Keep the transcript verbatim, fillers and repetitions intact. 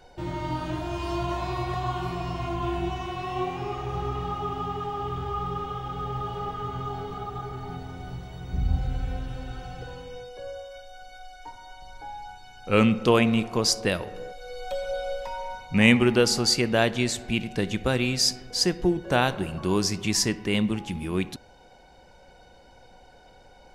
Antônio Costel, membro da Sociedade Espírita de Paris, sepultado em doze de setembro de mil oitocentos